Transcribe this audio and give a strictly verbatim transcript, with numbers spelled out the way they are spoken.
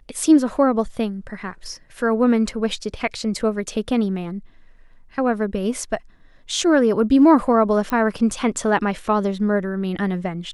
It seems a horrible thing, perhaps, for a woman to wish detection to overtake any man, however base, but surely it would be more horrible if I were content to let my father's murder remain unavenged.